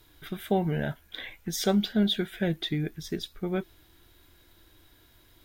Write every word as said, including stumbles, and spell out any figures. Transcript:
The formula is sometimes referred to as its probability.